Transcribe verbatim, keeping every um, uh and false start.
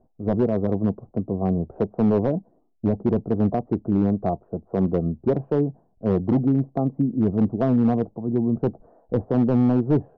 Zawiera zarówno postępowanie przedsądowe, jak i reprezentację klienta przed sądem pierwszej, drugiej instancji i ewentualnie nawet powiedziałbym przed Sądem Najwyższym.